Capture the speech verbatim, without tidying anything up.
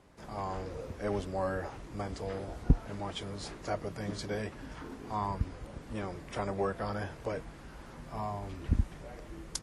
Um, it was more mental emotions type of things today. Um, you know, trying to work on it, but um,